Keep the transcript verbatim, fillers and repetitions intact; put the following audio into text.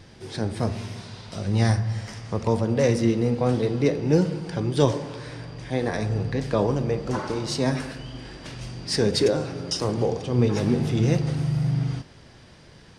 sản phẩm ở nhà và có vấn đề gì liên quan đến điện nước, thấm dột hay là ảnh hưởng kết cấu là bên công ty sẽ sửa chữa toàn bộ cho mình là miễn phí hết.